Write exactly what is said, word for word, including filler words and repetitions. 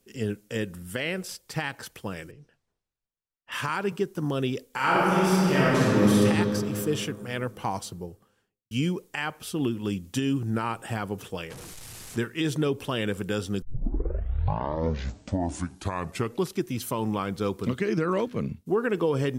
in advanced tax planning, how to get the money out of these accounts in the most tax efficient manner possible, you absolutely do not have a plan. There is no plan if it doesn't exist. Perfect time, Chuck. Let's get these phone lines open. Okay, they're open. We're going to go ahead